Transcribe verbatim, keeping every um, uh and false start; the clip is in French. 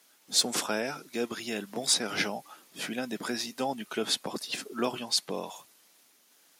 Son frère, Gabriel Bonsergent, fut l'un des présidents du club sportif Lorient Sport.